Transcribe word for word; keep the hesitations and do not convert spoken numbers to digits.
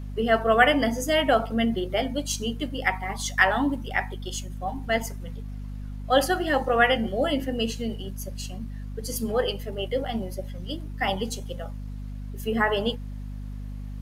We have provided necessary document detail which need to be attached along with the application form while submitting. Also, we have provided more information in each section which is more informative and user friendly. Kindly check it out. If you have any